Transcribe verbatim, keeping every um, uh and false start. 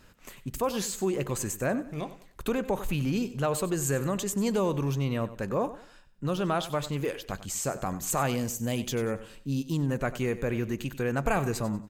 I tworzysz swój ekosystem, no. który po chwili dla osoby z zewnątrz jest nie do odróżnienia od tego, no że masz właśnie, wiesz, taki tam Science, Nature i inne takie periodyki, które naprawdę są